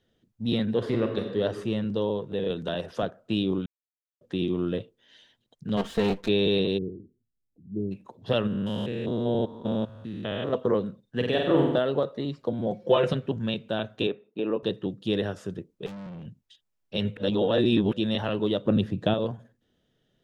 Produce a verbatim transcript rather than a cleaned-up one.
viendo si lo que estoy haciendo de verdad es factible, factible. No sé qué, de- o sea, no sé cómo- pero le quería preguntar algo a ti, como cuáles son tus metas, qué, qué es lo que tú quieres hacer en, en tu yoga vivo, ¿tienes algo ya planificado?